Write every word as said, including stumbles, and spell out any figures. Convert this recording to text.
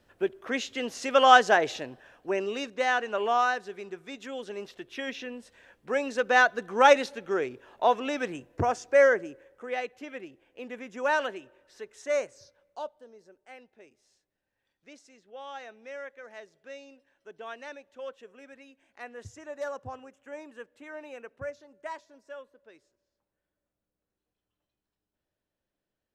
But Christian civilization, when lived out in the lives of individuals and institutions, brings about the greatest degree of liberty, prosperity, creativity, individuality, success, optimism, and peace. This is why America has been the dynamic torch of liberty and the citadel upon which dreams of tyranny and oppression dash themselves to pieces.